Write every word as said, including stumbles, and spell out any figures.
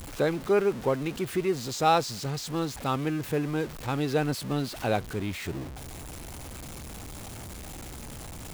تٔمۍ کٔر گۄڈٕنِکہِ پھِرِ زٕ ساس زٕ ہَس منٛز تامِل فِلم تھامیزانَس منٛز اداکٲری شروٗع۔